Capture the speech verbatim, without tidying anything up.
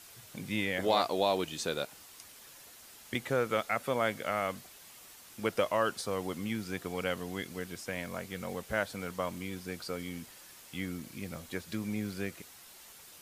Yeah. Why? Why would you say that? Because uh, I feel like uh, with the arts or with music or whatever, we, we're just saying like, you know, we're passionate about music. So you, you, you know, just do music